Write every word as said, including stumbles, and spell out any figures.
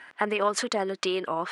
And they also tell a tale of